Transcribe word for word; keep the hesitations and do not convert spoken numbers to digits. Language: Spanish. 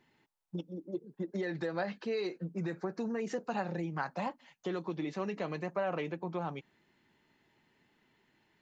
Y, y- y el tema es que, y después tú me dices para rematar que lo que utilizas únicamente es para reírte con tus amigos.